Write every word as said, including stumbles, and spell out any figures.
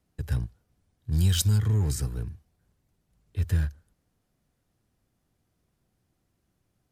цветом, нежно-розовым. Это